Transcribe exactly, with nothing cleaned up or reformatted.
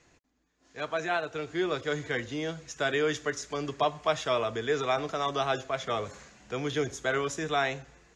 E aí, rapaziada, tranquilo? Aqui é o Ricardinho. Estarei hoje participando do Papo Pachola, beleza? Lá no canal da Rádio Pachola. Tamo junto, espero vocês lá, hein?